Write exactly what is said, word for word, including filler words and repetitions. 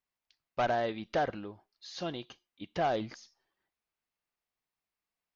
Para evitarlo, Sonic y Tails